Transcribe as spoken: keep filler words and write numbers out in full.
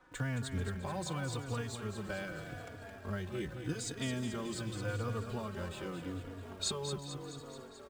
transmitter also has a place for the battery, right here. This end goes into that other plug I showed you. So it's